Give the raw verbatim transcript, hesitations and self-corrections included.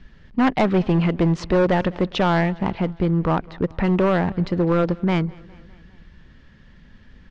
Not everything had been spilled out of the jar that had been brought with Pandora into the world of men.